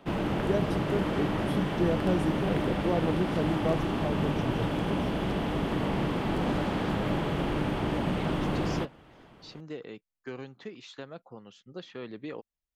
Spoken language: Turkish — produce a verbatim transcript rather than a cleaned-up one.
Gerçekten Türkçe yapay zeka ile bu anlamda kendini daha çok kavramış olacak. Açıkçası şimdi e, görüntü işleme konusunda şöyle bir